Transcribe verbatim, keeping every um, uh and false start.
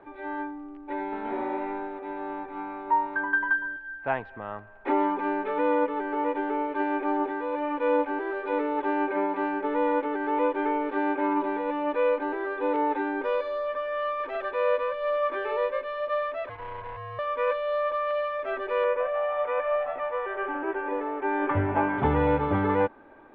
Thanks, Mom.